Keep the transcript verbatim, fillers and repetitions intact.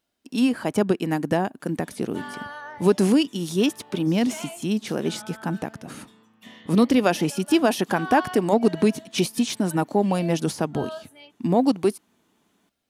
и хотя бы иногда контактируете. Вот вы и есть пример сети человеческих контактов. Внутри вашей сети ваши контакты могут быть частично знакомы между собой, могут быть